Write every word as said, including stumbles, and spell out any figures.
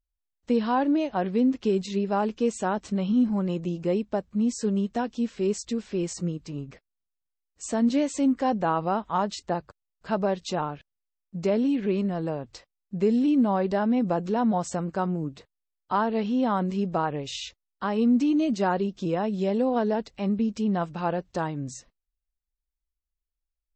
तिहाड़ में अरविंद केजरीवाल के साथ नहीं होने दी गई पत्नी सुनीता की face to face meeting. Sanjay Singh का दावा आज तक। खबर चार। Delhi rain alert. दिल्ली नोएडा में बदला मौसम का मूड। आ रही आंधी बारिश। आईएमडी ने जारी किया yellow alert. NBT Navbharat times.